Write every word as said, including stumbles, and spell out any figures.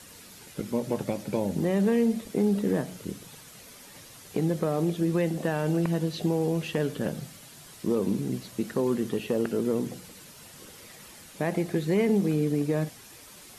But what, what about the bombs? Never in interrupted. In the bombs, we went down, we had a small shelter room. We called it a shelter room. But it was then we, we got